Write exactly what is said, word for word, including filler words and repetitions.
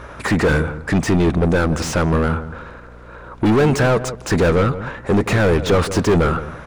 Ikugo, continued Madame de Saint-Méran. We went out together in the carriage after dinner,